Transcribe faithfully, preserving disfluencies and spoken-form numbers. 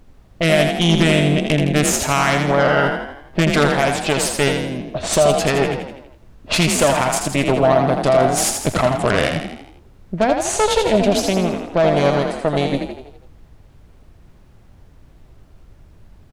And even in this time where Ginger has just been assaulted, she still has to be the one that does the comforting. That's such an interesting dynamic for me.